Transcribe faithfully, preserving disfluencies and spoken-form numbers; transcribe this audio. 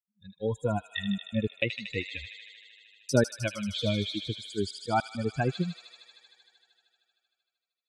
an author and meditation teacher. So to have her on the show, she took us through Skype meditation.